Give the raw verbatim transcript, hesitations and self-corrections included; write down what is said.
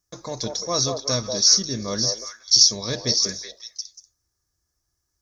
cinquante-trois octaves de si bémol qui sont répétées.